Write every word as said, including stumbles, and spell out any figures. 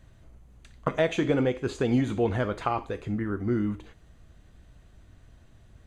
I'm actually going to make this thing usable and have a top that can be removed.